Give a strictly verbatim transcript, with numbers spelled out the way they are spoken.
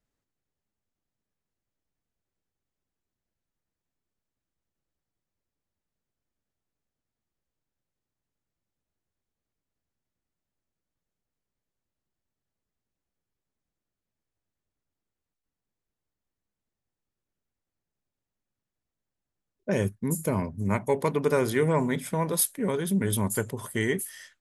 É, então, na Copa do Brasil realmente foi uma das piores mesmo, até porque